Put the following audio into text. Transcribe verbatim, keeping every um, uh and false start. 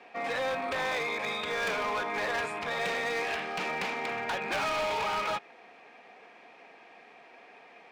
Then maybe you would miss me. I know I'm a